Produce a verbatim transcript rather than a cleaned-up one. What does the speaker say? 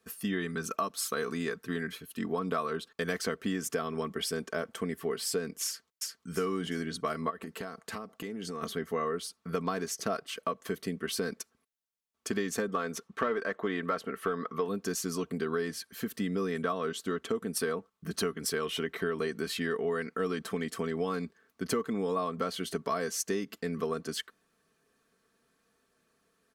Ethereum is up slightly at three hundred fifty-one dollars, and X R P is down one percent at twenty-four cents. Those are leaders by market cap. Top gainers in the last twenty-four hours, the Midas Touch up fifteen percent. Today's headlines: private equity investment firm Valentis is looking to raise fifty million dollars through a token sale. The token sale should occur late this year or in early twenty twenty-one. The token will allow investors to buy a stake in Valentis